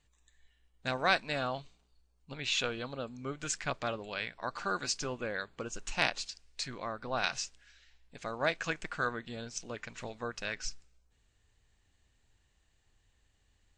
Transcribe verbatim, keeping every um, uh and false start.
Now right now, let me show you. I'm going to move this cup out of the way. Our curve is still there, but it's attached to our glass. If I right click the curve again and select Control Vertex,